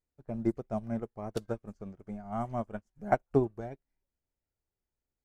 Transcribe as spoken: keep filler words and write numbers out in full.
கண்டிப்பாக தமிழில் பார்த்துட்டு தான் ஃப்ரெண்ட்ஸ் வந்திருப்பீங்க. ஆமாம் ஃப்ரெண்ட்ஸ், பேக் டு பேக்